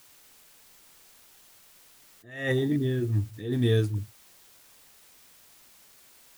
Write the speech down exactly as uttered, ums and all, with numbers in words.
É ele mesmo, ele mesmo.